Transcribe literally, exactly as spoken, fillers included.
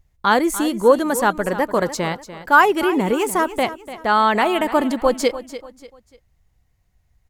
அரிசி, கோதுமை சாப்பிடுறத குறைச்சேன். காய்கறி நிறைய சாப்பிட்டேன். தானா எடை குறைஞ்சு போச்சு.